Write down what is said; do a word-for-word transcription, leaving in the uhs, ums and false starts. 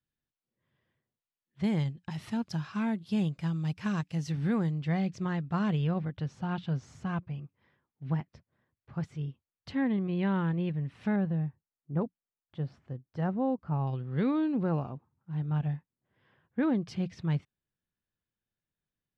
Then I felt a hard yank on my cock as Ruin drags my body over to Sasha's sopping, wet pussy, turning me on even further. Nope, just the devil called Ruin Willow, I mutter. Ruin takes my